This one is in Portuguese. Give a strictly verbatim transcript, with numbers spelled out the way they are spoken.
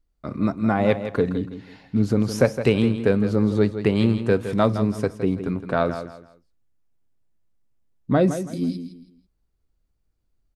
na, na época ali, nos anos setenta, nos anos oitenta, no final dos anos setenta, no caso. Mas e,